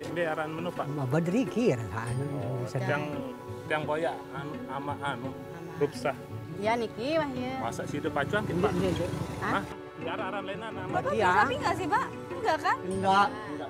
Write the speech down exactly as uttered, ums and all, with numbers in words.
Biaran menu Pak. Badri kira anu. Yang yang boya anu ama anu rupsah. Iya niki mah ya. Masa sih udah pacuan kita Pak? Hah? Biar aran lain nama. Bapak bisa tapi nggak sih Pak? Enggak kan? Enggak.